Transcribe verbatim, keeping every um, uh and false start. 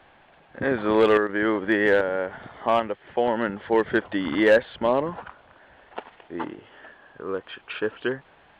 Here's a little review of the uh, Honda Foreman four fifty E S model, the electric shifter.